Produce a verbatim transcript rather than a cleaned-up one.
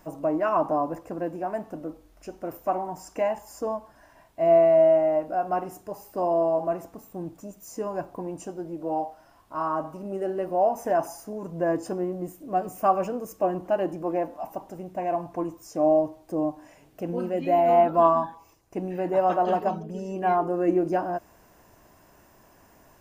sbagliata, perché praticamente per, cioè, per fare uno scherzo eh, mi ha risposto, m'ha risposto un tizio che ha cominciato tipo a dirmi delle cose assurde, cioè mi, mi- ma mi stava facendo spaventare, tipo che ha fatto finta che era un poliziotto, che mi Oddio, vedeva, che mi ha vedeva fatto dalla il conto cabina dove io chiamavo.